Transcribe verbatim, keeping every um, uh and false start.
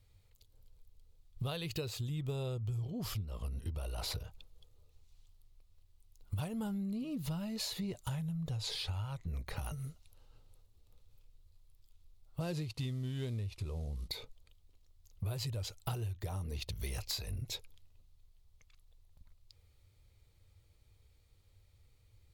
Weil ich das lieber Berufeneren überlasse. Weil man nie weiß, wie einem das schaden kann. Weil sich die Mühe nicht lohnt. Weil sie das alle gar nicht wert sind.